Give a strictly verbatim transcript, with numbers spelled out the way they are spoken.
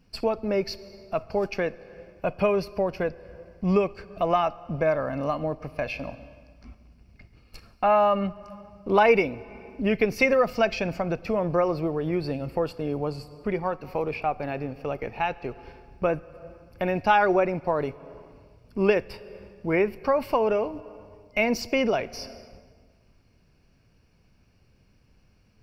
It's what makes a portrait, a posed portrait, look a lot better and a lot more professional. Um, lighting. You can see the reflection from the two umbrellas we were using. Unfortunately, it was pretty hard to Photoshop and I didn't feel like it had to. But an entire wedding party lit with ProPhoto and speed lights.